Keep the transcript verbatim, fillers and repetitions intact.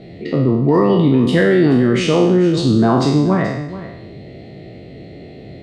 of the world you've been carrying on your shoulders melting away.